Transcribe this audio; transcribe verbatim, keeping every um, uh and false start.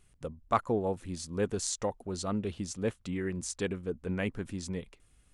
The buckle of his leather stock was under his left ear instead of at the nape of his neck.